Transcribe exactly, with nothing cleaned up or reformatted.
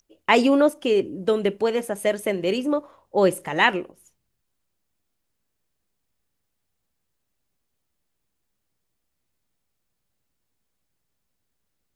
Hay unos que donde puedes hacer senderismo o escalarlos.